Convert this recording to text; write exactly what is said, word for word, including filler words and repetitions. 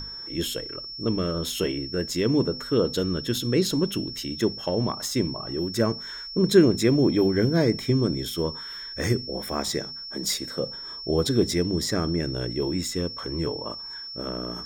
雨水了。那么水的节目的特征呢，就是没什么主题，就跑马、信马由缰。那么这种节目有人爱听吗？你说，哎，我发现很奇特，我这个节目下面呢有一些朋友啊，呃，